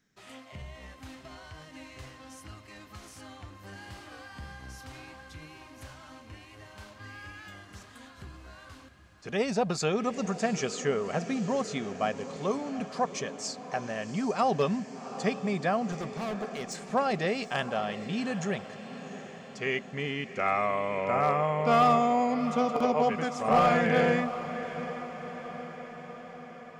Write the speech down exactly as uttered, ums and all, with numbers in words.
Today's episode of The Pretentious Show has been brought to you by the Cloned Crotchets and their new album, Take Me Down to the Pub, It's Friday and I Need a Drink. Take me down, down, down to the pub, it's Friday.